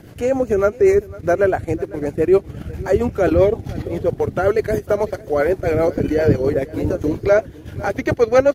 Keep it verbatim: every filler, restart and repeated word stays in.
Qué emocionante es darle a la gente, porque en serio hay un calor insoportable, casi estamos a cuarenta grados el día de hoy aquí en Tuxtla. Así que pues bueno,